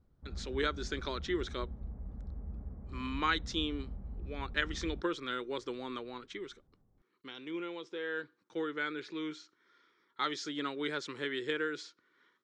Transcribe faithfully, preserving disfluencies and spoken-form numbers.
So we have this thing called Achievers Cup. My team want every single person there was the one that won Achievers Cup. Matt Noonan was there, Corey Vandersloot. Obviously, you know, we had some heavy hitters.